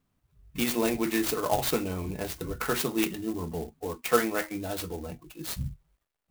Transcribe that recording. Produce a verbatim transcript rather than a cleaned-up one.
These languages are also known as the recursively enumerable or Turing recognizable languages.